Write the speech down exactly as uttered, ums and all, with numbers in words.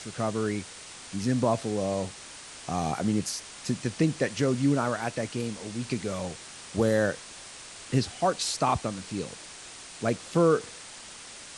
recovery. He's in Buffalo. Uh, I mean, it's to, to think that, Joe, you and I were at that game a week ago where his heart stopped on the field. Like for